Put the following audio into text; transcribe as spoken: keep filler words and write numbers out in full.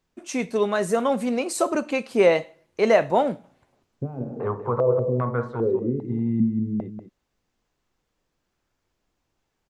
o título, mas eu não vi nem sobre o que que é. Ele é bom? Eu vou estar com uma pessoa aí e